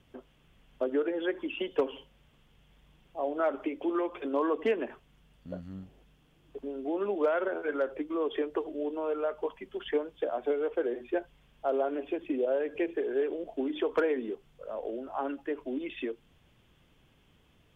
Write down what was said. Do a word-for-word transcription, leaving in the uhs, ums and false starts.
mayores requisitos a un artículo que no lo tiene. Uh-huh. En ningún lugar del artículo doscientos uno de la Constitución se hace referencia a la necesidad de que se dé un juicio previo, ¿verdad? O un antejuicio.